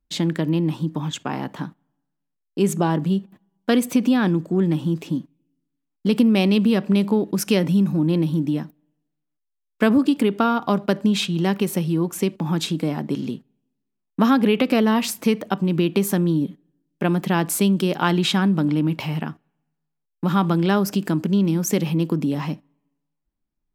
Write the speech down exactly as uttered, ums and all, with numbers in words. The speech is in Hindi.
दर्शन करने नहीं पहुंच पाया था। इस बार भी परिस्थितियां अनुकूल नहीं थीं, लेकिन मैंने भी अपने को उसके अधीन होने नहीं दिया। प्रभु की कृपा और पत्नी शीला के सहयोग से पहुंच ही गया दिल्ली। वहां ग्रेटर कैलाश स्थित अपने बेटे समीर प्रमथराज सिंह के आलीशान बंगले में ठहरा। वहां बंगला उसकी कंपनी ने उसे रहने को दिया है।